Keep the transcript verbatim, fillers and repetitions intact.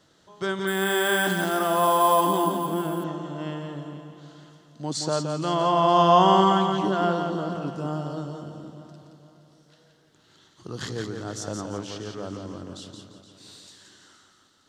به مهراب مصلا گردد. خدا خیر بده. حسن آقا شعر رو علامه رسول